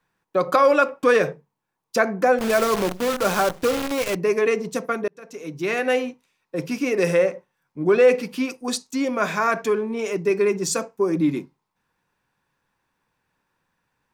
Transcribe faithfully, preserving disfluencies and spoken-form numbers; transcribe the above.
to Kaolack toya caggal ñalawma ngulɗo haa tonni e degereji capanɗe tati e jeenayi e kikiiɗe he nguleeki ki ustiima haa tolni e degereji sappo e ɗiɗi